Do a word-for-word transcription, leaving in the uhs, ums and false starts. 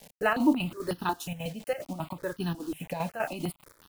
L'album include tracce inedite, una copertina modificata ed